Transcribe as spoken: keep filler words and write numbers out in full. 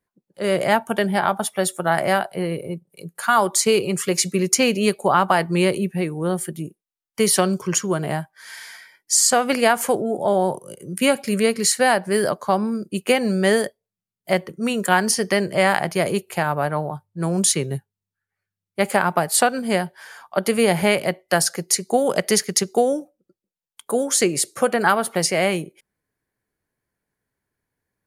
øh, er på den her arbejdsplads, hvor der er øh, et, et krav til en fleksibilitet i at kunne arbejde mere i perioder, fordi det er sådan kulturen er, så vil jeg få over, virkelig, virkelig svært ved at komme igennem med, at min grænse, den er, at jeg ikke kan arbejde over nogensinde. Jeg kan arbejde sådan her, og det vil jeg have, at, der skal til gode, at det skal til gode, gode ses på den arbejdsplads, jeg er i.